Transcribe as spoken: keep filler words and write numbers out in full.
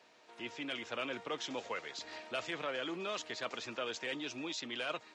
y finalizarán el próximo jueves. La cifra de alumnos que se ha presentado este año es muy similar